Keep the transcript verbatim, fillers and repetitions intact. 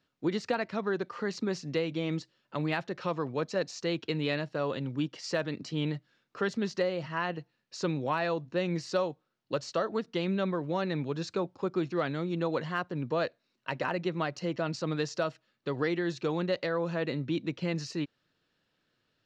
We just got to cover the Christmas Day games, and we have to cover what's at stake in the N F L in Week seventeen. Christmas Day had some wild things, so let's start with game number one, and we'll just go quickly through. I know you know what happened, but I got to give my take on some of this stuff. The Raiders go into Arrowhead and beat the Kansas City